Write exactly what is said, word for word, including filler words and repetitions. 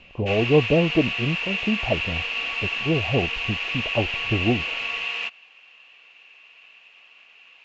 Grow your Belgian infantry tighter. It will help to keep out the wolf.